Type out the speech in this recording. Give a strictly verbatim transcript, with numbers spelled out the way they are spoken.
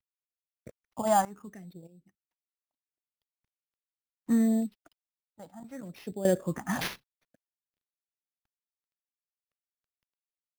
我咬一口感觉一下，嗯，对，它是这种吃播的口感。